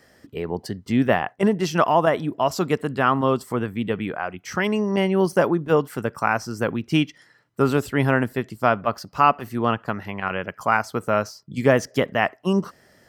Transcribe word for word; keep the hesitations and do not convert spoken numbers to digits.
able to do that. In addition to all that, you also get the downloads for the V W Audi training manuals that we build for the classes that we teach. Those are three hundred fifty-five bucks a pop if you want to come hang out at a class with us. You guys get that included